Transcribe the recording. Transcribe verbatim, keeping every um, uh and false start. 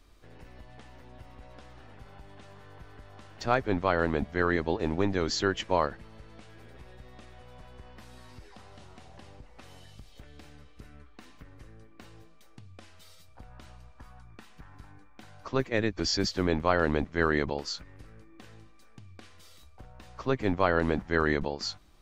Type environment variable in Windows search bar. Click Edit the system environment variables. Click Environment Variables.